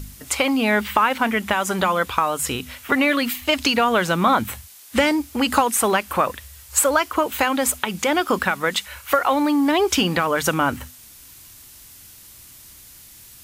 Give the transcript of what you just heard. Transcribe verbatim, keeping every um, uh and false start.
A ten-year, five hundred thousand dollars policy for nearly fifty dollars a month. Then we called SelectQuote. SelectQuote found us identical coverage for only nineteen dollars a month.